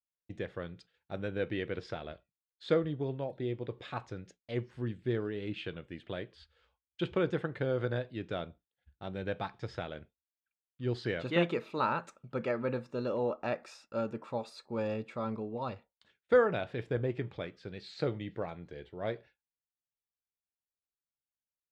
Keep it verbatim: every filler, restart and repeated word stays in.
different, and then they'll be able to sell it. Sony will not be able to patent every variation of these plates. Just put a different curve in it, you're done. And then they're back to selling. You'll see it. Just yeah. make it flat, but get rid of the little X, uh, the cross, square, triangle, Y. Fair enough if they're making plates and it's Sony branded, right?